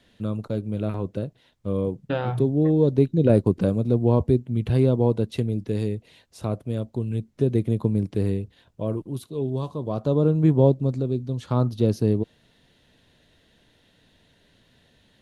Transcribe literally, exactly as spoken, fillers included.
नाम का एक मेला होता है। अ, अच्छा। तो वो देखने लायक होता है, मतलब वहाँ पे मिठाइयाँ बहुत अच्छे मिलते हैं, साथ में आपको नृत्य देखने को मिलते हैं। और उसका वहाँ का वातावरण भी बहुत मतलब एकदम शांत जैसे है।